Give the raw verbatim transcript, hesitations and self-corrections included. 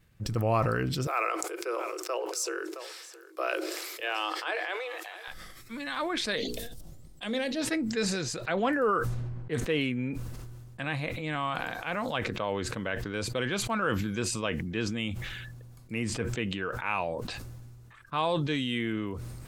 to the water. It's just, I don't know, it felt, it felt absurd. But yeah, I, I mean, I mean, I wish they, I mean, I just think this is, I wonder if they, and I, you know, I, I don't like it to always come back to this, but I just wonder if this is like Disney needs to figure out, how do you